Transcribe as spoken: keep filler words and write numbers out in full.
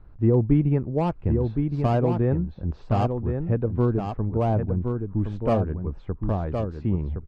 The obedient Watkins the obedient sidled Watkins in and stopped with in head averted from Gladwin, who started with surprise at seeing him.